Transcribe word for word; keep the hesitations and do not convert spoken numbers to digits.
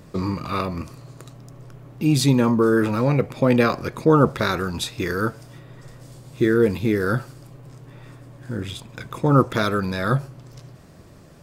some um, easy numbers, and I wanted to point out the corner patterns here, here and here. There's a corner pattern there.